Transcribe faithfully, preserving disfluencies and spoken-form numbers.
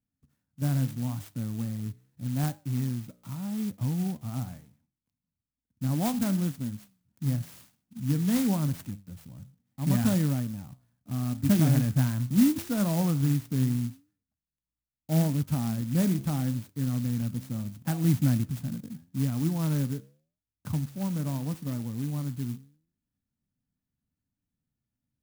that has lost their way, and that is I O I. Now, long-time listeners, yes, you may want to skip this one. I'm yeah. going to tell you right now. Uh, because ahead of time. We've said all of these things all the time, many times in our main episodes. At least ninety percent of it. Yeah, we wanted to conform it all. What's the right word? We wanted to